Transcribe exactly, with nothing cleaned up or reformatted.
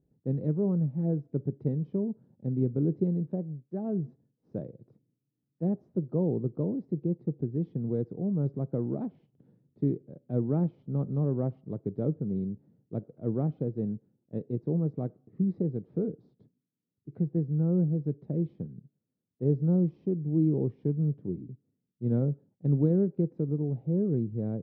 then everyone has the potential and the ability, and in fact does say it. That's the goal. The goal is to get to a position where it's almost like a rush to a rush, not not a rush like a dopamine, like a rush as in it's almost like who says it first, because there's no hesitation. There's no should we or shouldn't we, you know. And where it gets a little hairy here